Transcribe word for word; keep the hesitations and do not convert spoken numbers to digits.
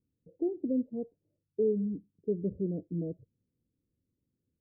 confidence hebt om te beginnen met